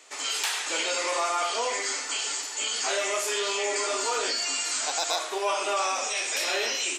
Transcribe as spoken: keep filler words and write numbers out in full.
Ganda naman anak ko. Ayaw kasi yung mga ng gol eh. Tuwa na ngayon.